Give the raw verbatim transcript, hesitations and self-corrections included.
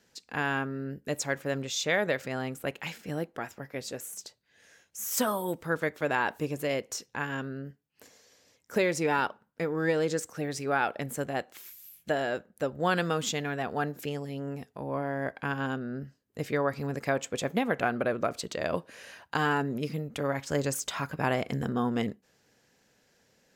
um, it's hard for them to share their feelings. Like, I feel like breath work is just so perfect for that because it um, clears you out. It really just clears you out. And so that the the one emotion or that one feeling, or um, if you're working with a coach, which I've never done, but I would love to do, um, you can directly just talk about it in the moment.